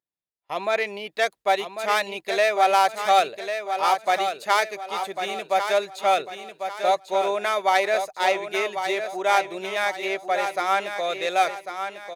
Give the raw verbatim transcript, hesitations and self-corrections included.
हमर नीटक परीक्षा निकलय वला छल आ परीक्षाक किछु दिन बचल छल तऽ कोरोना वायरस आबि गेल जे पूरा दुनियाके परेशान कऽ देलक।